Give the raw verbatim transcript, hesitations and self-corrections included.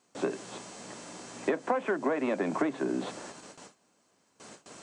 If pressure gradient increases,